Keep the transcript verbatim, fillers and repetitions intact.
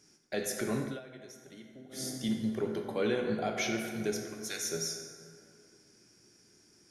Als Grundlage des Drehbuchs dienten Protokolle und Abschriften des Prozesses.